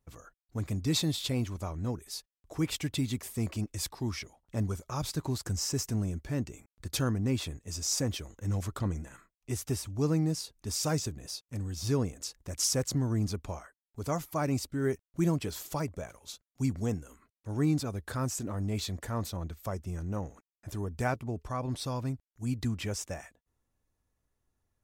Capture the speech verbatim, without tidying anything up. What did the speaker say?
When conditions change without notice, quick strategic thinking is crucial, and with obstacles consistently impending, determination is essential in overcoming them. It's this willingness, decisiveness, and resilience that sets Marines apart. With our fighting spirit, we don't just fight battles, we win them. Marines are the constant our nation counts on to fight the unknown, and through adaptable problem solving, we do just that.